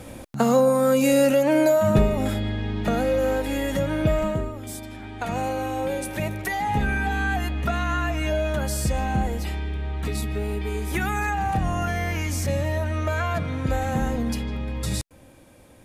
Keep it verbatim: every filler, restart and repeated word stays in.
I want you to know I love you the most. I'll always be there right by your side. 'Cause baby, you're always in my mind. Just